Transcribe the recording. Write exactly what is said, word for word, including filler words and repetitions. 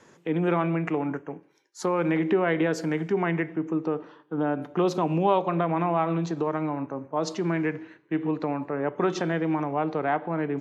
ఎన్విరాన్మెంట్లో ఉండటం. So negative ideas, negative minded పీపుల్తో క్లోజ్గా move అవ్వకుండా మనం వాళ్ళ నుంచి దూరంగా ఉంటాం. పాజిటివ్ మైండెడ్ పీపుల్తో ఉంటాం. అప్రోచ్ అనేది మనం వాళ్ళతో ర్యాప్ అనేది